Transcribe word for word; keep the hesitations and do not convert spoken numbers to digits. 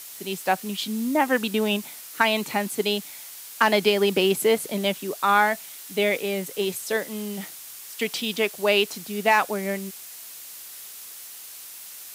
stuff, and you should never be doing high intensity on a daily basis. And if you are, there is a certain strategic way to do that where you're